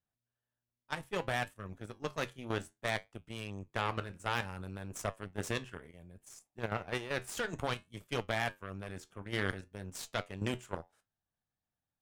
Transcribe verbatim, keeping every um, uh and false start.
I feel bad for him because it looked like he was back to being dominant Zion and then suffered this injury. And it's, you know, at a certain point you feel bad for him that his career has been stuck in neutral.